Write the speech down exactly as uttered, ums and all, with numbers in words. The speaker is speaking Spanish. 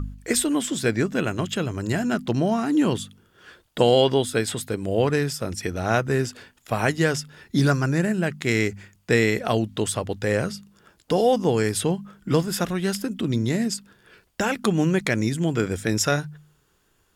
Eso no sucedió de la noche a la mañana, tomó años. Todos esos temores, ansiedades, fallas y la manera en la que te autosaboteas, todo eso lo desarrollaste en tu niñez, tal como un mecanismo de defensa